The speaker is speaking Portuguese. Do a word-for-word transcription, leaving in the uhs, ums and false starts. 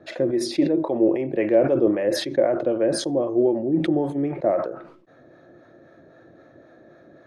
vestida como empregada doméstica atravessa uma rua muito movimentada.